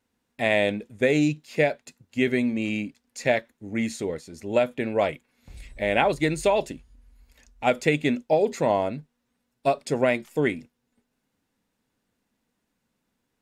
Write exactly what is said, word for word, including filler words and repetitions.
and they kept giving me tech resources left and right. And I was getting salty. I've taken Ultron up to rank three.